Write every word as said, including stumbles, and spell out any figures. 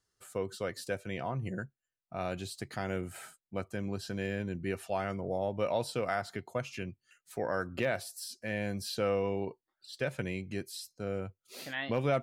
folks like Stephanie on here, uh, just to kind of let them listen in and be a fly on the wall, but also ask a question for our guests. And so Stephanie gets the Can I, lovely